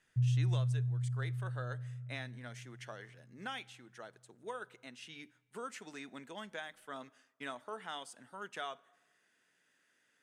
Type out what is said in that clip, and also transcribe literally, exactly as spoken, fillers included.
She loves it, works great for her, and you know, she would charge it at night, she would drive it to work, and she virtually, when going back from you know her house and her job,